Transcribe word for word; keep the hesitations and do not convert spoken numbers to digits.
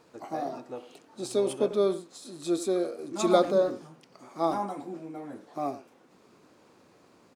हाँ मतलब जैसे उसको तो जैसे चिल्लाता है हाँ हाँ